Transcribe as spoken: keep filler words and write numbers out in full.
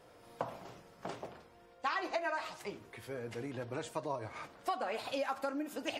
تعالي هنا رايحه فين؟ كفايه دليله، بلاش فضايح. فضايح ايه اكتر من فضيحه